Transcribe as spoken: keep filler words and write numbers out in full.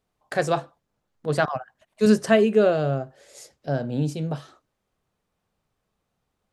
开始吧，我想好了，就是猜一个呃明星吧。